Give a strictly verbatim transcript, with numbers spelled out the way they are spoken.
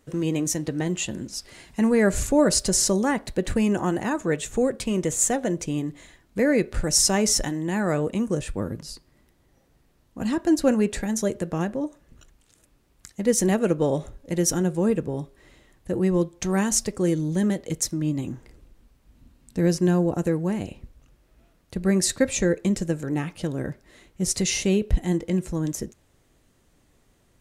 meanings and dimensions, and we are forced to select between, on average, fourteen to seventeen very precise and narrow English words. What happens when we translate the Bible? It is inevitable, it is unavoidable, that we will drastically limit its meaning. There is no other way. To bring Scripture into the vernacular is to shape and influence it.